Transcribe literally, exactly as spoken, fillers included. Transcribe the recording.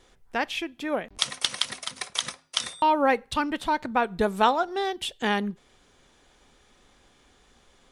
That should do it. All right, time to talk about development and